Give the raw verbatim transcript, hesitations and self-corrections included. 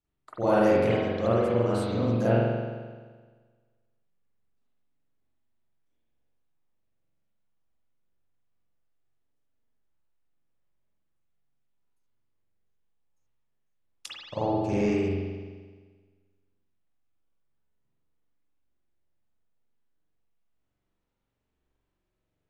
cuál es que hace toda la información y tal. Ok,